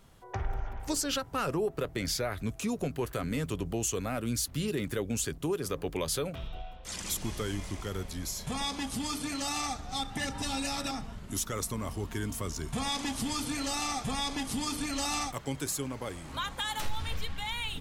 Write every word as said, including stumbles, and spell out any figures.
Você já parou para pensar no que o comportamento do Bolsonaro inspira entre alguns setores da população? Escuta aí o que o cara disse. Vamos fuzilar a petralhada. E os caras estão na rua querendo fazer. Vamos fuzilar, vamos fuzilar. Aconteceu na Bahia. Mataram um homem de bem.